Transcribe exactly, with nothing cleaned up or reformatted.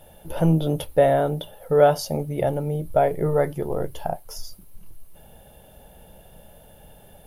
Independent band harassing the enemy by irregular attacks.